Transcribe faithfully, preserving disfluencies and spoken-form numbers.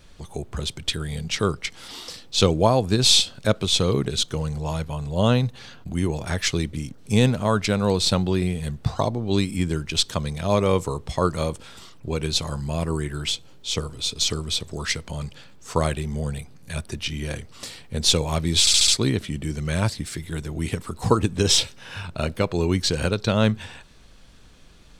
local Presbyterian church. So while this episode is going live online, we will actually be in our General Assembly and probably either just coming out of or part of what is our moderator's service, a service of worship on Friday morning at the G A. And so obviously, if you do the math, you figure that we have recorded this a couple of weeks ahead of time.